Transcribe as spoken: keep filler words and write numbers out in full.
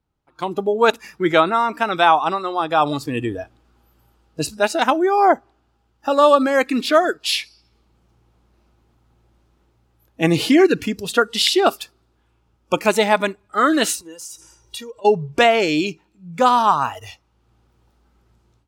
comfortable with, we go, no, I'm kind of out. I don't know why God wants me to do that. That's, that's how we are. Hello, American church. And here the people start to shift because they have an earnestness to obey God.